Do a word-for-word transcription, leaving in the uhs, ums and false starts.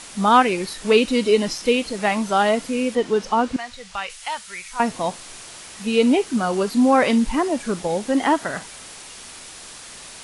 Marius waited in a state of anxiety that was augmented by every trifle. The enigma was more impenetrable than ever.